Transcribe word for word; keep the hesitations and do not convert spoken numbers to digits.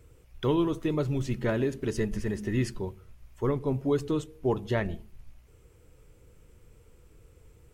Todos los temas musicales presentes en este disco fueron compuestos por Yanni.